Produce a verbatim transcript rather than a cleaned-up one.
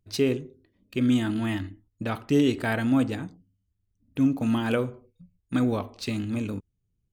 acel ki mia angwen dok tye i karamoja tung kumalo me wok ceng me lobo.